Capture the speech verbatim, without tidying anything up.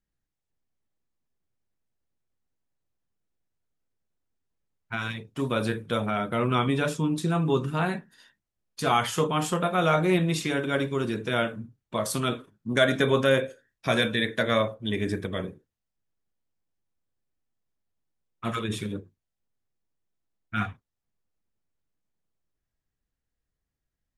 হ্যাঁ, একটু বাজেটটা, হ্যাঁ, কারণ আমি যা শুনছিলাম বোধহয় চারশো পাঁচশো টাকা লাগে এমনি শেয়ার গাড়ি করে যেতে, আর পার্সোনাল গাড়িতে বোধহয় হাজার দেড়েক টাকা লেগে যেতে পারে। আরো বেশি হলে। হ্যাঁ।